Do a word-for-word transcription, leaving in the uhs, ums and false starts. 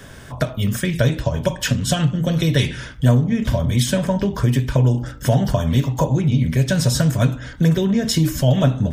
突然飛抵台北松山空軍基地，由於台美雙方都拒絕透露訪台美國國會議員嘅真實身份，令到呢一次訪問無